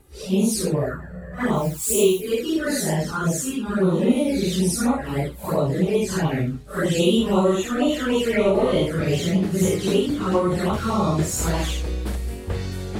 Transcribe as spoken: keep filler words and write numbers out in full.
In-store. Now, save fifty percent on the Sleep Number limited edition smart bed for a limited time. For J D Power twenty twenty-three award information, visit j d power dot com slash